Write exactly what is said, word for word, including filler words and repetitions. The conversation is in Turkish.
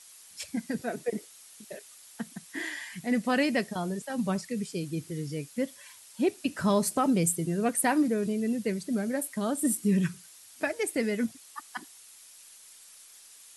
Ben böyle düşünüyorum. Hani, parayı da kaldırsan başka bir şey getirecektir. Hep bir kaostan besleniyoruz. Bak sen bile örneğinde ne demiştin? Ben biraz kaos istiyorum. Ben de severim.